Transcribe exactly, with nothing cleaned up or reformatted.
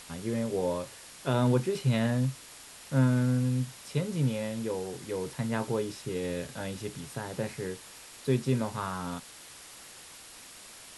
啊，因为我，嗯、我之前，嗯，前几年有有参加过一些，嗯、一些比赛，但是最近的话。